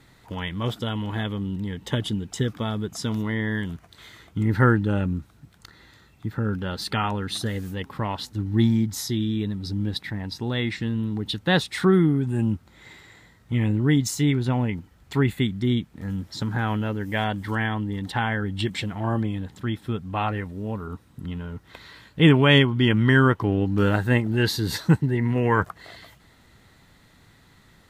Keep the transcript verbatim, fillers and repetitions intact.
point. Most of them will have them, you know, touching the tip of it somewhere, and you've heard um, you've heard uh, scholars say that they crossed the Reed Sea and it was a mistranslation. Which, if that's true, then you know the Reed Sea was only three feet deep, and somehow or another God drowned the entire Egyptian army in a three-foot body of water. You know, either way, it would be a miracle. But I think this is the more